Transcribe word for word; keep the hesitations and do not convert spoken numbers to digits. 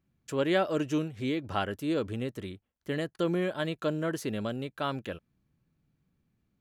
ऐश्वर्या अर्जुन ही एक भारतीय अभिनेत्री, तिणें तमिळ आनी कन्नड सिनेमांनी काम केलां.